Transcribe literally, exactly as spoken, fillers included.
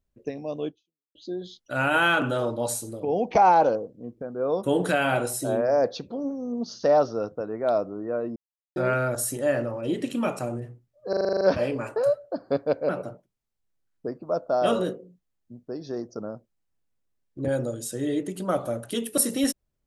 tem uma noite de núpcias Ah, não, nossa, não. com o cara, entendeu? Com o cara, sim. É tipo um César, tá ligado? E aí. Ah, sim. É, não, aí tem que matar, né? Aí mata. Mata. Tem que matar, Eu, não tem jeito, né? né, não, isso aí, aí tem que matar. Porque, tipo assim, tem